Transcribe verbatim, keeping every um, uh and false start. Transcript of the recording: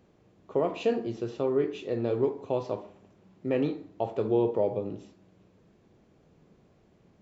corruption is a scourge and a root cause of many of the world problems